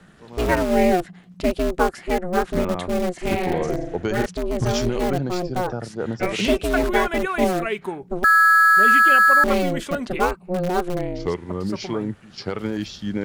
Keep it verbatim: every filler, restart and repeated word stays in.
He had a way of taking Buck's head roughly between his hands, resting his own head upon Buck's, and shaking him back and forth. To Buck were lovely.